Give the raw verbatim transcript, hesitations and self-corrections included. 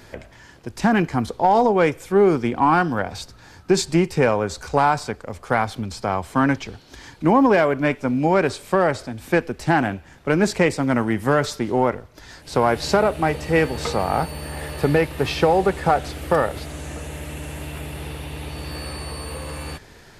The tenon comes all the way through the armrest. This detail is classic of Craftsman-style furniture. Normally I would make the mortise first and fit the tenon, but in this case I'm going to reverse the order. So I've set up my table saw to make the shoulder cuts first.